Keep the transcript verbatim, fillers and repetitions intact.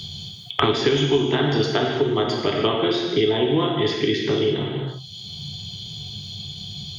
Els seus voltants estan formats per roques i l'aigua és cristal·lina.